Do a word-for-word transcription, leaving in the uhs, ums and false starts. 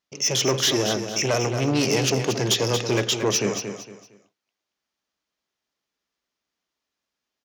és l'oxidant i l'alumini és un potenciador de l'explosió.